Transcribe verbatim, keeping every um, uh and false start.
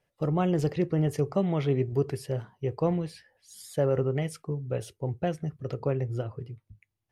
Формальне закріплення цілком може відбутися якомусь Сєвєродонецьку без помпезних протокольних заходів.